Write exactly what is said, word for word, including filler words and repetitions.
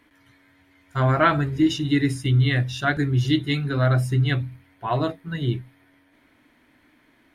Тавара мӗнле ҫитерессине, ҫакӑм ӗҫе тен кӑларассине палӑртнӑ-и?